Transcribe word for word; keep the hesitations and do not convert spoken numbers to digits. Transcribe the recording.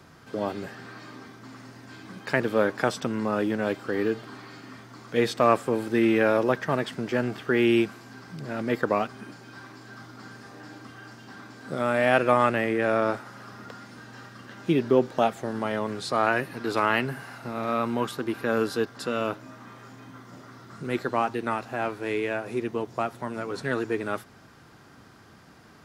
one. Kind of a custom uh, unit I created based off of the uh, electronics from Gen three uh, MakerBot. I added on a uh, heated build platform of my own si design, uh, mostly because it uh, MakerBot did not have a uh, heated build platform that was nearly big enough